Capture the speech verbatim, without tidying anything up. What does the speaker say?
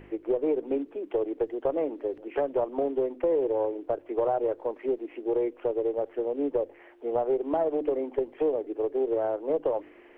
di aver mentito ripetutamente dicendo al mondo intero, in particolare al Consiglio di sicurezza delle Nazioni Unite, di non aver mai avuto l'intenzione di produrre armi atomiche.